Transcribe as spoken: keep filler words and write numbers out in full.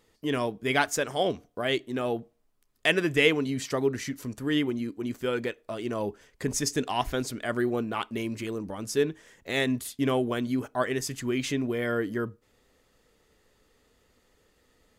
you know, they got sent home, right? You know, end of the day, when you struggle to shoot from three, when you when you fail to get, uh, you know, consistent offense from everyone not named Jalen Brunson, and, you know, when you are in a situation where you're